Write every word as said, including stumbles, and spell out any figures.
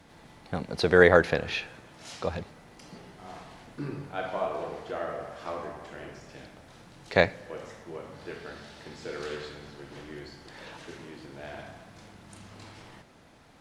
Um, it's a very hard finish. Go ahead. Uh, I bought a little jar of powdered Trains tin. Okay. What's, what different considerations would you use, would you use in that?